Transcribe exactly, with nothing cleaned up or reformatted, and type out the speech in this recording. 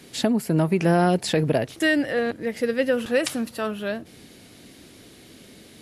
Trzemu synowi dla trzech braci. Syn, jak się dowiedział, że jestem w ciąży,